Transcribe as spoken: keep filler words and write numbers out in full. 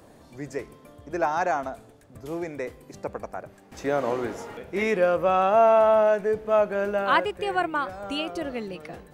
വിജയ്. ഇതിൽ ആരാണ് ധ്രുവിന്റെ ഇഷ്ടപ്പെട്ട താരം? ആദിത്യ വർമ്മ തിയേറ്ററുകളിലേക്ക്.